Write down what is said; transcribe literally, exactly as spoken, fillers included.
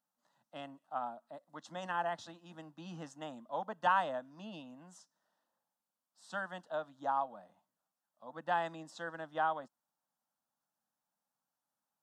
and uh, which may not actually even be his name. Obadiah means servant of Yahweh. Obadiah means servant of Yahweh.